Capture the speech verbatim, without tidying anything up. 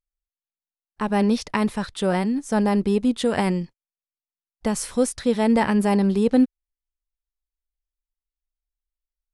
Aber nicht einfach Joanne, sondern Baby Joanne. Das Frustrierende an seinem Leben: